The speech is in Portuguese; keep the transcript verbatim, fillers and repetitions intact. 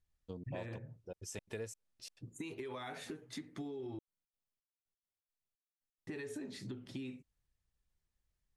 Nossa, É, deve ser interessante. sim, eu acho, tipo, interessante do que